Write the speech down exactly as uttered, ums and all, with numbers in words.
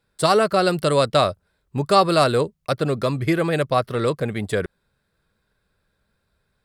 చాలా కాలం తర్వాత 'ముకాబలా'లో అతను గంభీరమైన పాత్రలో కనిపించారు.